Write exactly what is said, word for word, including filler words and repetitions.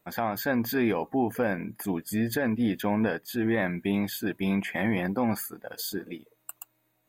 上甚至有部分阻击阵地中的志愿兵士兵全员冻死的事例。